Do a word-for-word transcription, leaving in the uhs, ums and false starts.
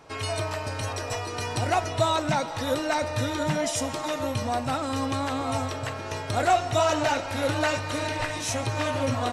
रब्बा लख लख शुक्र मनावा, रब्बा लख लख शुक्र